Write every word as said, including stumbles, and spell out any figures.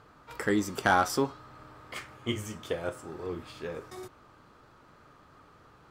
Crazy Castle. Crazy Castle, oh shit.